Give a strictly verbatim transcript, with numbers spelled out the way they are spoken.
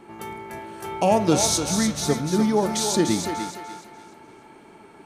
On the streets of New York City,